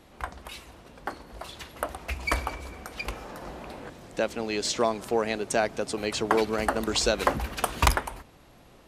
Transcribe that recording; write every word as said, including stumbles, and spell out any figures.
Definitely a strong forehand attack. That's what makes her world rank number seven.